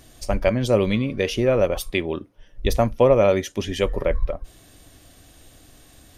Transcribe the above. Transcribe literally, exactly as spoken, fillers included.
Els tancaments d'alumini d'eixida de vestíbul i estan fora de la disposició correcta.